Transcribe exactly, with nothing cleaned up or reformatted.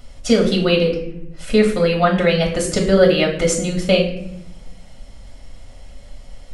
till he waited, fearfully wondering at the stability of this new thing.